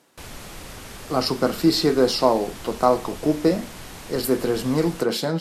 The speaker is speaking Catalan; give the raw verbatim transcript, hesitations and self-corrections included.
La superfície de sòl total que ocupa és de tres mil tres-cents